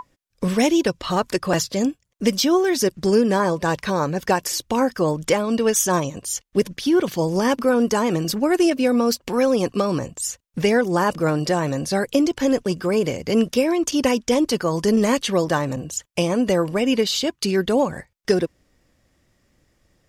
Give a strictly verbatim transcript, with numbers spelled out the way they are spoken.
Ready to pop the question? The jewelers at Blue Nile dot com have got sparkle down to a science with beautiful lab-grown diamonds worthy of your most brilliant moments. Their lab-grown diamonds are independently graded and guaranteed identical to natural diamonds, and they're ready to ship to your door. Go to